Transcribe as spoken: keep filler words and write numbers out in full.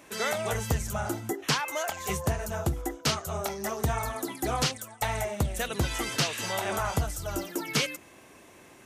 Girl, what is this, mom? How much? Is that enough? Uh-uh, no, y'all don't ask. Tell them the truth, though, come on. Am I a hustler?